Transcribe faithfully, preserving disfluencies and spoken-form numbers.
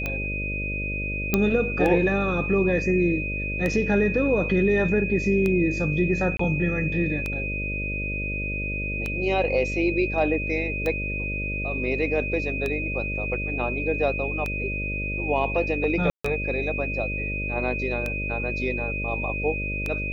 है। तो मतलब वो करेला आप लोग ऐसे ही ऐसे ही खा लेते हो अकेले या फिर किसी सब्जी के साथ कॉम्प्लीमेंट्री रहता है? नहीं यार, ऐसे ही भी खा लेते हैं। लाइक देखो, अब मेरे घर पे जनरली नहीं बनता, बट मैं नानी घर जाता हूँ ना अपनी, तो वहां पर जनरली हाँ करेला करेला बन जाते हैं। नाना जी ना, नाना जी या ना, मामा को मतलब